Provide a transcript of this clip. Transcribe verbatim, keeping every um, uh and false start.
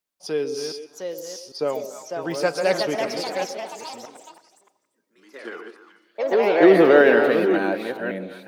Is, so, so it resets next week. Me too. It was a very entertaining match. I mean,